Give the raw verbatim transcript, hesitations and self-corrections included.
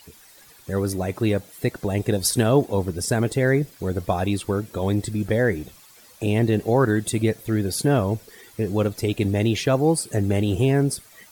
There was likely a thick blanket of snow over the cemetery where the bodies were going to be buried. And in order to get through the snow, it would have taken many shovels and many hands